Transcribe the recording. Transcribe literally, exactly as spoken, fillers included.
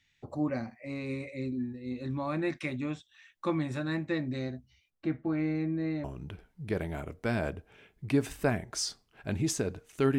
locura, eh, el, eh, el modo en el que ellos comienzan a entender que pueden... Eh... Getting out of bed, give thanks. And he said thirty